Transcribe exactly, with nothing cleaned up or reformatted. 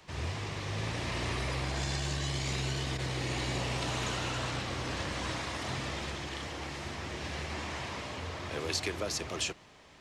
Et où est-ce qu'elle va? C'est pas le chemin.